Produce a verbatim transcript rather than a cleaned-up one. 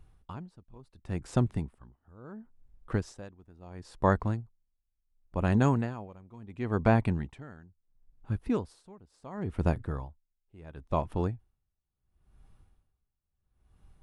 I'm supposed to take something from her? Chris said with his eyes sparkling. But I know now what I'm going to give her back in return. I feel sort of sorry for that girl, he added thoughtfully.